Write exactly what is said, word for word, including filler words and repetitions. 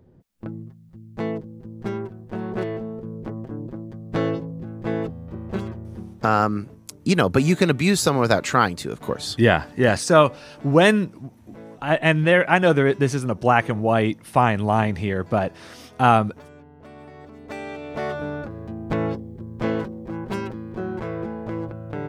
Um, you know, but you can abuse someone without trying to, of course. Yeah, yeah. So when, I, and there, I know there, this isn't a black and white fine line here, but um,